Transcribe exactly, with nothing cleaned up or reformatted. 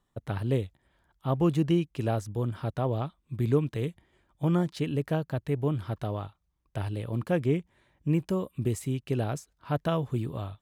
ᱛᱟᱦᱞᱮ ᱟᱵᱚ ᱡᱩᱫᱤ ᱠᱮᱞᱟᱥ ᱵᱚᱱ ᱦᱟᱛᱟᱣᱟ ᱵᱤᱞᱚᱢ ᱛᱮ, ᱚᱱᱟ ᱪᱮᱫᱞᱮᱠᱟ ᱠᱟᱛᱮ ᱵᱚᱱ ᱦᱟᱛᱟᱣᱟ? ᱛᱟᱦᱞᱮ ᱚᱱᱠᱟᱜᱮ ᱱᱤᱛᱚᱜ ᱵᱮᱥᱤ ᱠᱮᱞᱟᱥ ᱦᱟᱛᱟᱣ ᱦᱩᱭᱩᱜᱼᱟ ᱾